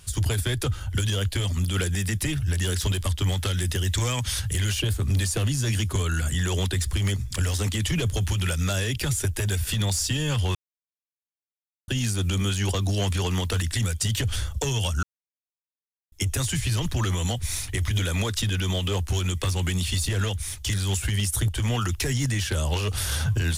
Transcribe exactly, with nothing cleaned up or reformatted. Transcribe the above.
sous-préfète, le directeur de la D D T, la direction départementale des territoires, et le chef des services agricoles. Ils leur ont exprimé leurs inquiétudes à propos de la M A E C, cette aide financière prise de mesures agro-environnementales et climatiques. Or, est insuffisante pour le moment et plus de la moitié des demandeurs pourraient ne pas en bénéficier alors qu'ils ont suivi strictement le cahier des charges.